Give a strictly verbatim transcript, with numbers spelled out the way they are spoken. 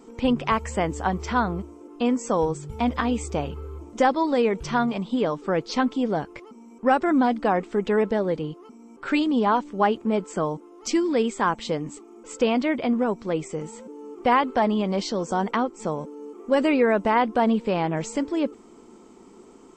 pink accents on tongue, insoles, and eye stay. Double-layered tongue and heel for a chunky look. Rubber mudguard for durability. Creamy off-white midsole. Two lace options, standard and rope laces. Bad Bunny initials on outsole. Whether you're a Bad Bunny fan or simply a